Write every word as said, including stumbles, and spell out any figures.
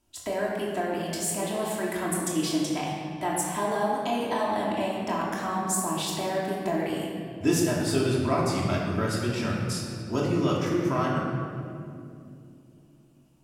Therapy thirty to schedule a free consultation today. That's helloalma.com slash therapy thirty. This episode is brought to you by Progressive Insurance. Whether you love true crime or